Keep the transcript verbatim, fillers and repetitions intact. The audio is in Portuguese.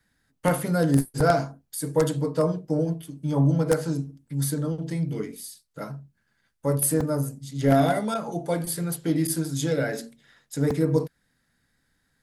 Para finalizar, você pode botar um ponto em alguma dessas que você não tem dois, tá? Pode ser nas de arma ou pode ser nas perícias gerais. Você vai querer botar